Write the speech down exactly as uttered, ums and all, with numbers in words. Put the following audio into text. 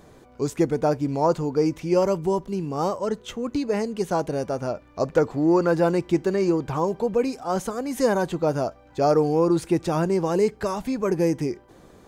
उसके पिता की मौत हो गई थी और अब वो अपनी माँ और छोटी बहन के साथ रहता था। अब तक वो न जाने कितने योद्धाओं को बड़ी आसानी से हरा चुका था। चारों ओर उसके चाहने वाले काफी बढ़ गए थे।